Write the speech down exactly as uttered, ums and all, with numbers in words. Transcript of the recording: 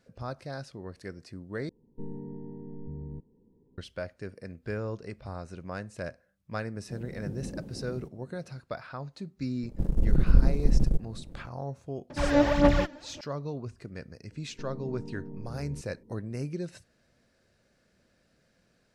podcast will work together to raise perspective and build a positive mindset. My name is Henry, and in this episode, we're going to talk about how to be your highest, most powerful self. Struggle with commitment. If you struggle with your mindset or negative